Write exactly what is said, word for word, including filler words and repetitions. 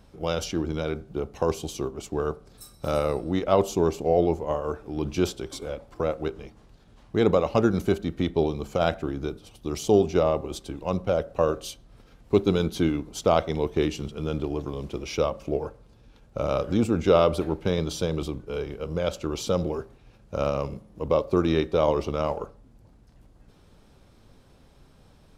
last year with United uh, Parcel Service, where uh, we outsourced all of our logistics at Pratt Whitney. We had about one hundred fifty people in the factory that their sole job was to unpack parts, put them into stocking locations, and then deliver them to the shop floor. Uh, these were jobs that were paying the same as a, a, a master assembler, um, about thirty-eight dollars an hour.